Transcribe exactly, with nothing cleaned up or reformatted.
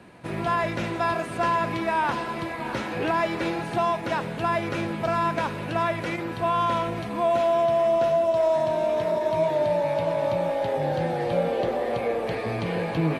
Live in Varsavia, live in Sofia, live in Praga, live in Bangkok.